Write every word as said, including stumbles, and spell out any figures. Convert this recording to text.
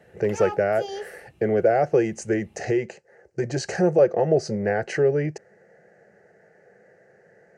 things like that. And with athletes, they take, they just kind of like almost naturally